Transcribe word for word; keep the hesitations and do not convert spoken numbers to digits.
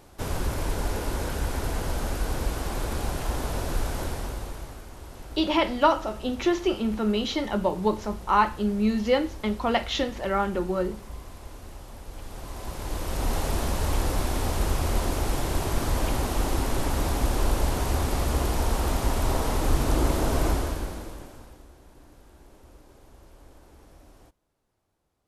It had lots of interesting information about works of art in museums and collections around the world.